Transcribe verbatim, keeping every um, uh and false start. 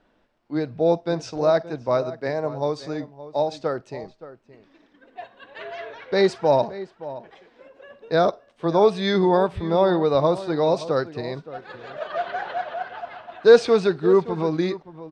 We had both been selected by the Bantam Host League All-Star team. Baseball. Baseball. Yep. For those of you who aren't familiar with a Host League All-Star team, this was a group of elite